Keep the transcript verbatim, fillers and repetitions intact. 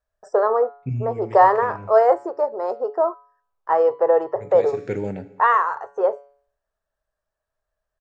Suena muy muy mexicana. mexicana. Voy a decir que es México. Ay, pero ahorita es No puede Perú. ser peruana. Ah, sí es